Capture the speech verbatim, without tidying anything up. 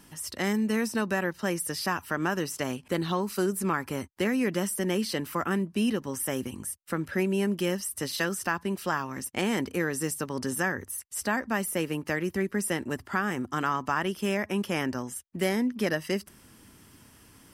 And there's no better place to shop for Mother's Day than Whole Foods Market. They're your destination for unbeatable savings. From premium gifts to show-stopping flowers and irresistible desserts. Start by saving thirty-three percent with Prime on all body care and candles. Then get a fifty